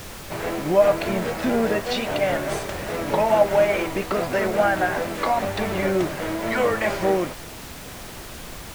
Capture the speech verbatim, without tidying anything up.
Walking through the chickens, go away because they wanna come to you. You're the food.